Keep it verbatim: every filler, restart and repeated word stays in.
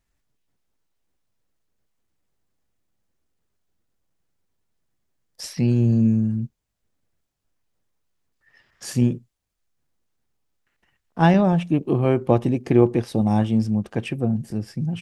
Sim, sim. Ah, eu acho que o Harry Potter ele criou personagens muito cativantes, assim.